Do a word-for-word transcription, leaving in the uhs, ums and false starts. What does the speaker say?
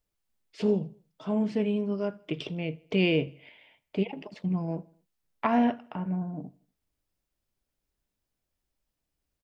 そう、カウンセリングがあって決めて、で、やっぱその、あ、あの、